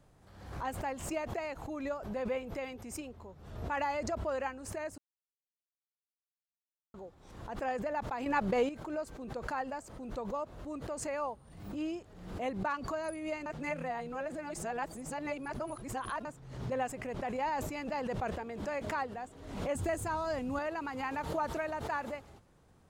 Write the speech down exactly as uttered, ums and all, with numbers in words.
hasta el siete de julio de veinte veinticinco. Para ello podrán ustedes a través de la página vehículos punto caldas punto gov punto co y el Banco de Vivienda de la Secretaría de Hacienda del Departamento de Caldas este sábado de nueve de la mañana a cuatro de la tarde